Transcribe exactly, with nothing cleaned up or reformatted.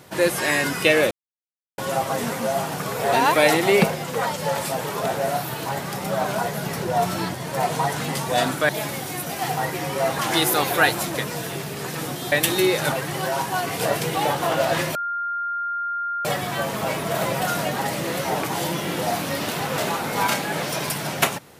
lettuce and carrot. And finally, and finally, a piece of fried chicken. Finally, a